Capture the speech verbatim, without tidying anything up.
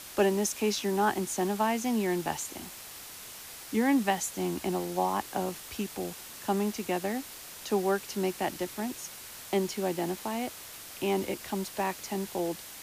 But in this case, you're not incentivizing, you're investing. You're investing in a lot of people coming together to work to make that difference and to identify it. And it comes back tenfold